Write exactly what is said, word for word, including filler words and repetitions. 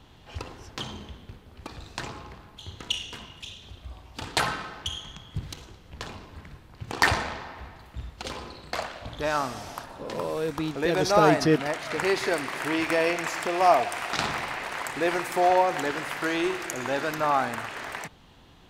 Down. Oh, he'll be eleven devastated. Nine. Match to Hisham, three games to love. eleven four, eleven three, eleven nine.